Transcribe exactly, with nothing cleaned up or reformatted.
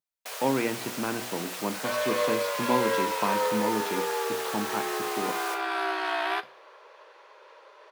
Oriented manifolds, one has to associate homology by homology with compact support.